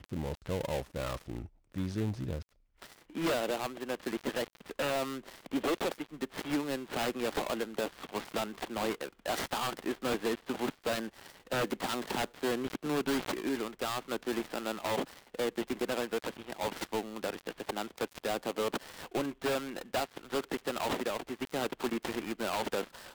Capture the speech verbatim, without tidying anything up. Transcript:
zu Moskau aufwerfen. Wie sehen Sie das? Ja, da haben Sie natürlich recht. Ähm, die wirtschaftlichen Beziehungen zeigen ja vor allem, dass Russland neu erstarkt ist, neues Selbstbewusstsein äh, getankt hat, äh, nicht nur durch Öl und Gas natürlich, sondern auch äh, durch den generellen wirtschaftlichen Aufschwung, dadurch, dass der Finanzplatz stärker wird. Und ähm, das wirkt sich dann auch wieder auf die sicherheitspolitische Ebene auf. Das